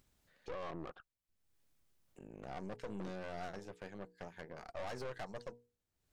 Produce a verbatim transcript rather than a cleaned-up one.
عامة عامة عايز افهمك على حاجة او عايز اقولك عامة